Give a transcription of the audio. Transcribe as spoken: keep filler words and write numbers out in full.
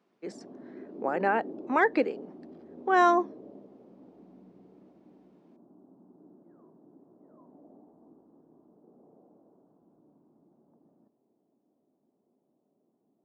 Why not marketing? Well,